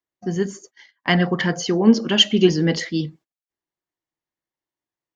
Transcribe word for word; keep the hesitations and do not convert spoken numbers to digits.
besitzt eine Rotations- oder Spiegelsymmetrie.